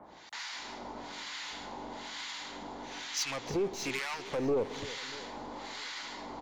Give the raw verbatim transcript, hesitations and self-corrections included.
смотреть сериал «Полет».